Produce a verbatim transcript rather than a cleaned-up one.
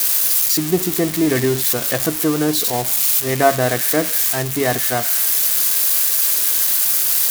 significantly reduced the effectiveness of radar-directed anti-aircraft.